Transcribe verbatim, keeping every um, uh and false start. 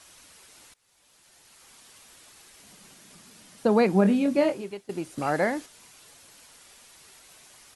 So wait, what do you get? You get to be smarter?